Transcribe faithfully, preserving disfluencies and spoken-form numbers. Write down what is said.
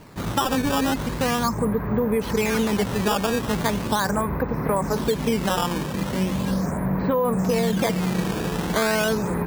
Разумно, че onako dugi vrijeme da se zabavi sa taj stvarno katastrofa, suicizam, psovke,